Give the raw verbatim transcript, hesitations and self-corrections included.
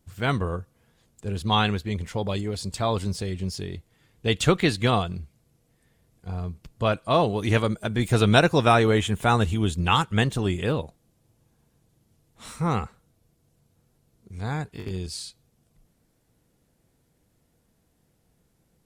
November that his mind was being controlled by a U S intelligence agency. They took his gun, uh, but, oh, well, you have a, because a medical evaluation found that he was not mentally ill. Huh. That is...